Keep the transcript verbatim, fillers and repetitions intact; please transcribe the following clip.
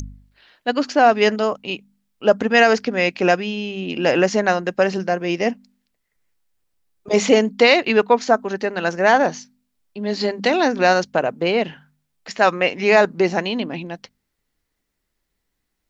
La cosa que estaba viendo y la primera vez que me que la vi, la, la escena donde aparece el Darth Vader, me senté y veo cómo estaba correteando en las gradas. Y me senté en las gradas para ver. Que estaba, me, llega al Besanín, imagínate.